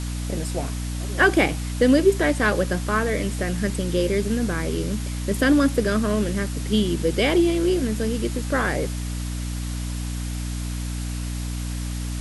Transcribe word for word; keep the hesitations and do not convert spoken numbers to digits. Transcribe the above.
in the swamp. Okay, the movie starts out with a father and son hunting gators in the bayou. The son wants to go home and has to pee, but daddy ain't leaving until he gets his prize.